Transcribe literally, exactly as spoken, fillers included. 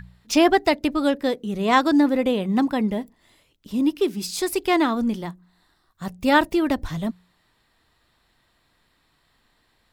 നിക്ഷേപത്തട്ടിപ്പുകൾക്ക് ഇരയാകുന്നവരുടെ എണ്ണം കണ്ട് എനിക്ക് വിശ്വസിക്കാനാവുന്നില്ല. അത്യാർത്തിയുടെ ഫലം.